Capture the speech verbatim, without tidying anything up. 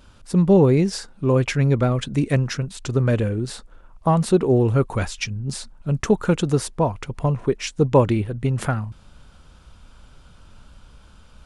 Some boys, loitering about at the entrance to the meadows, answered all her questions, and took her to the spot upon which the body had been found.